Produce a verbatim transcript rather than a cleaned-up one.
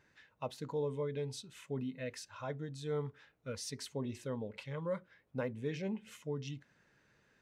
obstacle avoidance, forty X hybrid zoom, a six forty thermal camera, night vision, four G